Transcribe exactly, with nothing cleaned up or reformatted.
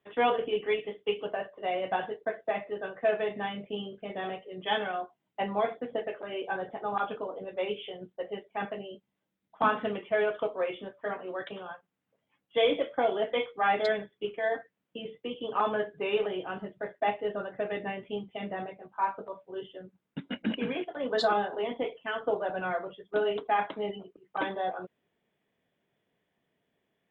I'm thrilled that he agreed to speak with us today about his perspectives on COVID nineteen pandemic in general, and more specifically on the technological innovations that his company, Quantum Materials Corporation, is currently working on. Jay's a prolific writer and speaker. He's speaking almost daily on his perspectives on the COVID nineteen pandemic and possible solutions. He recently was on an Atlantic Council webinar, which is really fascinating if you find that on